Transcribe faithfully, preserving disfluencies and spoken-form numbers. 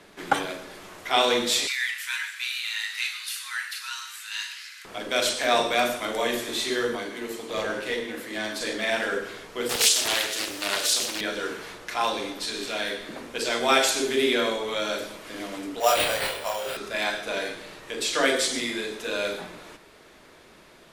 The uh, colleagues here in front of me, uh, tables four and twelve. Uh, my best pal Beth, my wife, is here. My beautiful daughter Kate and her fiance Matt are with us tonight, and uh, some of the other colleagues. As I as I watch the video, uh, you know, in blood, I call it that. Uh, it strikes me that. Uh,